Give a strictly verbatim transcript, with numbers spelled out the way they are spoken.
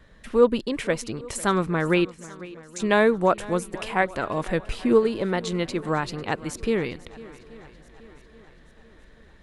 It will be interesting to some of my readers to know what was the character of her purely imaginative writing at this period.